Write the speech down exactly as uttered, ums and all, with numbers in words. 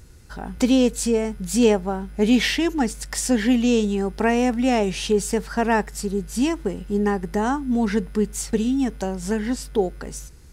Третье. Дева. Решимость, к сожалению, проявляющаяся в характере девы, иногда может быть принята за жестокость.